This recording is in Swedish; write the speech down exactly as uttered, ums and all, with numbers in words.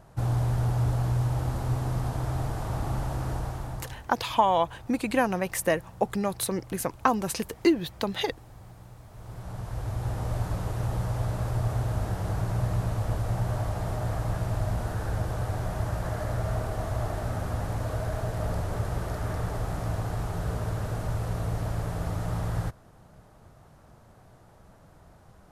Att ha mycket gröna växter och något som liksom andas lite utomhus.